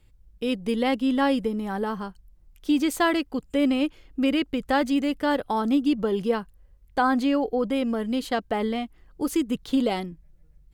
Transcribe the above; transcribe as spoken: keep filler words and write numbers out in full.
एह् दिलै गी ल्हाई देने आह्‌ला हा की जे साढ़े कुत्ते ने मेरे पिता जी दे घर औने गी बलगेआ तां जे ओह् ओह्दे मरने शा पैह्लें उस्सी दिक्खी लैन।